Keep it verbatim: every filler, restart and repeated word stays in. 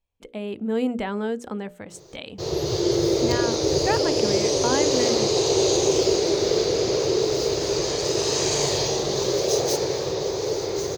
a million downloads on their first day. Now, throughout my career, I've learned